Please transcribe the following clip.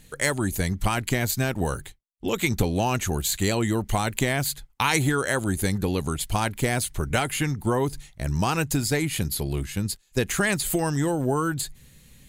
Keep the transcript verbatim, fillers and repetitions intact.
Everything Podcast Network. Looking to launch or scale your podcast? I Hear Everything delivers podcast production, growth, and monetization solutions that transform your words